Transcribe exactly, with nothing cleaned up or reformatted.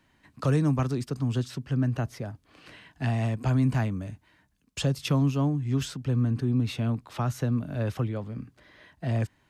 Kolejną bardzo istotną rzecz, suplementacja. E, pamiętajmy, przed ciążą już suplementujmy się kwasem e, foliowym. E,